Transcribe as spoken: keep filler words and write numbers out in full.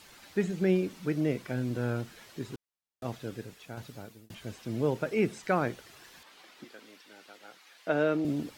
This is me with Nick, and uh, this is after a bit of chat about the interesting world that is Skype. You don't need to know about that. Um,